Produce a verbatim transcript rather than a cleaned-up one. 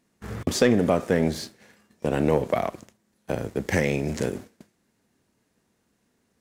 I'm singing about things that I know about, uh, the pain, the